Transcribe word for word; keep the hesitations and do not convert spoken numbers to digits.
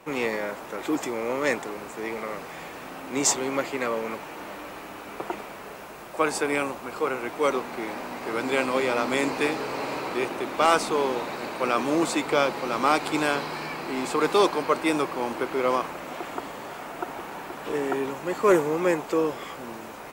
Ni hasta el último momento, como te digo, no, ni se lo imaginaba uno. ¿Cuáles serían los mejores recuerdos que, que vendrían hoy a la mente de este paso con la música, con la máquina y sobre todo compartiendo con Pepe Gramajo? Eh, los mejores momentos